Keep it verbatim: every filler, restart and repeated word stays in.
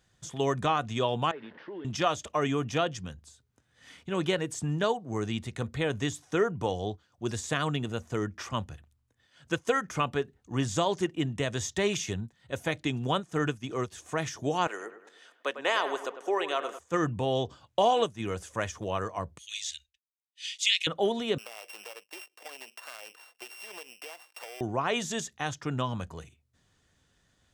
Lord God, the Almighty, true and just are your judgments. You know, again, it's noteworthy to compare this third bowl with the sounding of the third trumpet. The third trumpet resulted in devastation, affecting one-third of the earth's fresh water, but now with the pouring out of the third bowl, all of the earth's fresh water are poisoned. See, I can only imagine that at this point in time, the human death toll rises astronomically.